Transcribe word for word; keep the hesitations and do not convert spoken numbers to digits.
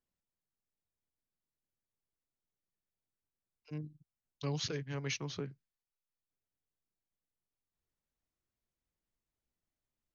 Hum, Não sei, realmente não sei.